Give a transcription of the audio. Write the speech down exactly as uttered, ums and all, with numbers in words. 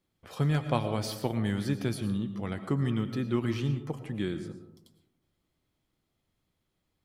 Première paroisse formée aux États-Unis pour la communauté d'origine portugaise.